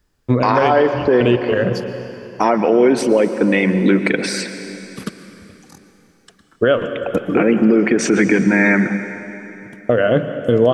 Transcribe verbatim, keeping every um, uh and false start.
I think I've always liked the name Lucas. Really? I think Lucas is a good name. Okay.